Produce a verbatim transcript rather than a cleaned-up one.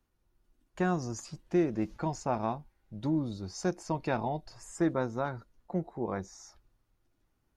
quinze cité des Cansara, douze, sept cent quarante, Sébazac-Concourès